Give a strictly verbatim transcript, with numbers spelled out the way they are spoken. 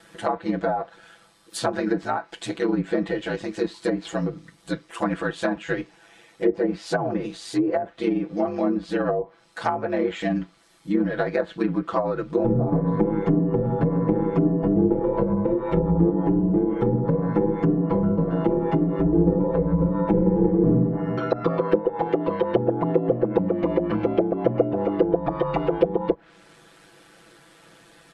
talking about something that's not particularly vintage. I think this dates from the twenty-first century. It's a Sony C F D one one zero combination unit. I guess we would call it a boombox.